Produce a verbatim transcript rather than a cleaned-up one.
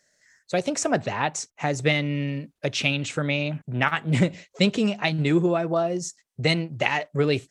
So I think some of that has been a change for me, not thinking I knew who I was. Then that really